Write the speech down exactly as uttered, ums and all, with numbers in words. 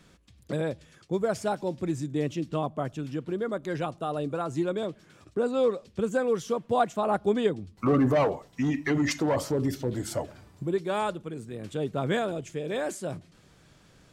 É, conversar com o presidente, então, a partir do dia primeiro, mas que já está lá em Brasília mesmo. Presidente, presidente, o senhor pode falar comigo? Lorival, e eu estou à sua disposição. Obrigado, presidente. Aí, tá vendo a diferença?